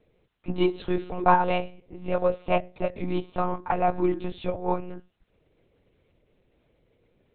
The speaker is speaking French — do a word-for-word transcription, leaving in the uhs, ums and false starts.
dix rue Font-Barlet, zéro sept huit cents à La Voulte-sur-Rhône.